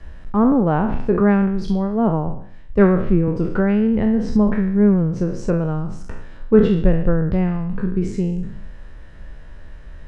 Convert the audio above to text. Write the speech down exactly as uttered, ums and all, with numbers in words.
On the left, the ground was more level. There were fields of grain, and the smoking ruins of Semenovsk, which had been burned down, could be seen.